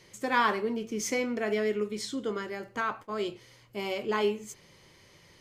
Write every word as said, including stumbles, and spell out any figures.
strade, quindi ti sembra di averlo vissuto, ma in realtà poi eh, l'hai